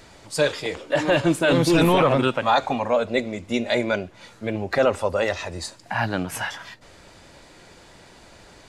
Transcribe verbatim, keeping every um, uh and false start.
مساء الخير. مساء النور حضرتك. معاكم الرائد نجم الدين ايمن من الوكاله الفضائيه الحديثه. اهلا وسهلا.